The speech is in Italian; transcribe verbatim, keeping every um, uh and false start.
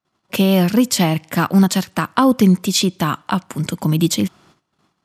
che ricerca una certa autenticità, appunto come dice il